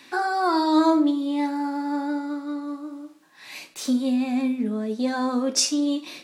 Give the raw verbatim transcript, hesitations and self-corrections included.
奥妙。天若有情